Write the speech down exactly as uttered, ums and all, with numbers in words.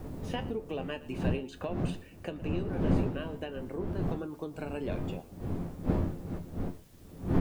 S'ha proclamat diferents cops campiona nacional tant en ruta com en contrarellotge.